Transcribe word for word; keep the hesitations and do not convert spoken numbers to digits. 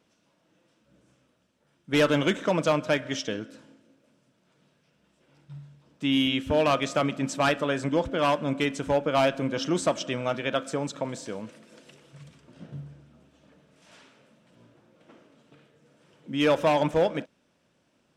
Werden Rückkommensanträge gestellt? Die Vorlage ist damit in zweiter Lesung durchberaten und geht zur Vorbereitung der Schlussabstimmung an die Redaktionskommission. Wir fahren fort mit